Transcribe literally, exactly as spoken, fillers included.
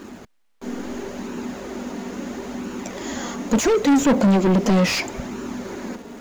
Почему ты из ока не вылетаешь?